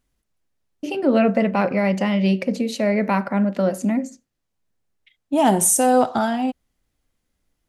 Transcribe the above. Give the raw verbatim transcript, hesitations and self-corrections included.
Speaking a little bit about your identity, could you share your background with the listeners? Yeah, so I